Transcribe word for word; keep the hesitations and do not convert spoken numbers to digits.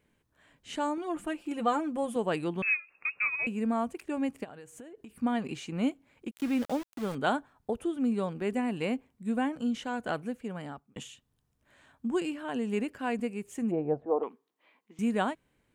Şanlıurfa-Hilvan-Bozova yolunun yirmi altı kilometre arası ikmal işini iki bin on yılında otuz milyon bedelle Güven İnşaat adlı firma yapmış. Bu ihaleleri kayda geçsin diye yazıyorum. Zira